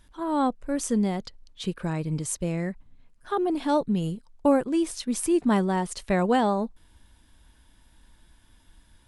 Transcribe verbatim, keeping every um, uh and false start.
"Ah, Percinet," she cried in despair, "come and help me, or at least receive my last farewell."